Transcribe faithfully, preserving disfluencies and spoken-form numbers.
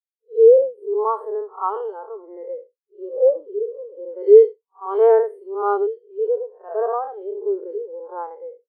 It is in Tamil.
பேர் சிம்மாசனம் ஆணையாக உள்ளது. எப்போது இருக்கும் என்பது மலையாள சினிமாவில் மிகவும் பிரபலமான மேற்கோள்களில் ஒன்றானது.